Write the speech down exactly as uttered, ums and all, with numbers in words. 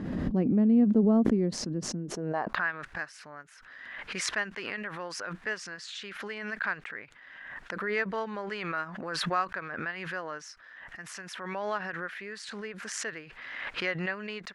Like many of the wealthier citizens in that time of pestilence, he spent the intervals of business chiefly in the country. The agreeable Melema was welcome at many villas, and since Romola had refused to leave the city, he had no need to